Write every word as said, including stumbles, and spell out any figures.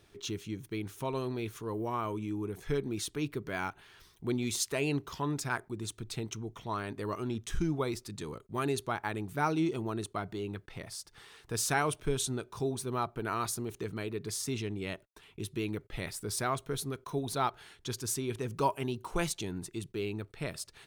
which if you've been following me for a while, you would have heard me speak about. When you stay in contact with this potential client, there are only two ways to do it. One is by adding value and one is by being a pest. The salesperson that calls them up and asks them if they've made a decision yet is being a pest. The salesperson that calls up just to see if they've got any questions is being a pest.